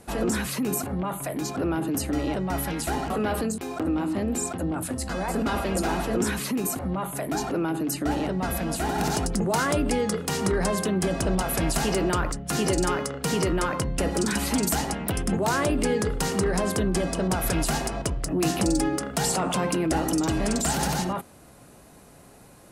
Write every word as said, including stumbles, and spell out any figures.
The muffins. The muffins. The muffins for me. The muffins for me. The muffins. The muffins. The muffins, correct? The muffins. Muffins. Muffins. Muffins. The muffins for me. The muffins for me. Why did your husband get the muffins? He did not. He did not. He did not get the muffins. Why did your husband get the muffins? We can stop talking about the muffins. Muff